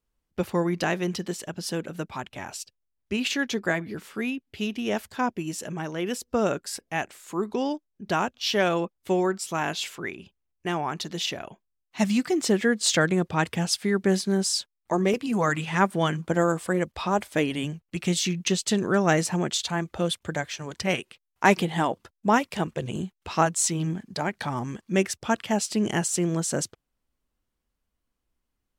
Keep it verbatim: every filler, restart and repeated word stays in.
Before we dive into this episode of the podcast, be sure to grab your free P D F copies of my latest books at frugal.show forward slash free. Now on to the show. Have you considered starting a podcast for your business? Or maybe you already have one, but are afraid of pod fading because you just didn't realize how much time post-production would take. I can help. My company, Podseam dot com, makes podcasting as seamless as